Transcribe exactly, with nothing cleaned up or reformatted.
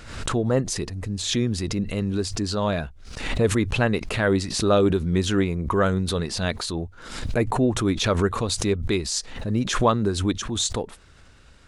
torments it and consumes it in endless desire. Every planet carries its load of misery and groans on its axle. They call to each other across the abyss, and each wonders which will stop